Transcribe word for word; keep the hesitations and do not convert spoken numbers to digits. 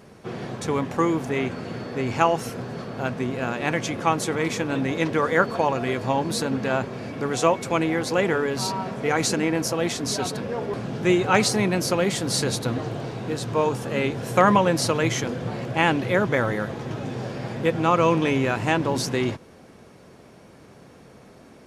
To improve the, the health, uh, the uh, energy conservation and the indoor air quality of homes, and uh, the result twenty years later is the Icynene insulation system. The Icynene insulation system is both a thermal insulation and air barrier. It not only uh, handles the